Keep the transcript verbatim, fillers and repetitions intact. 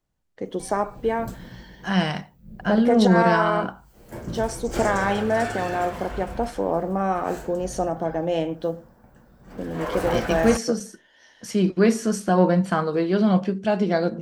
che tu sappia, Eh, perché già, allora, già su Prime, che è un'altra piattaforma, alcuni sono a pagamento, quindi mi chiedevo E, e questo, questo. s- sì, questo stavo pensando, perché io sono più pratica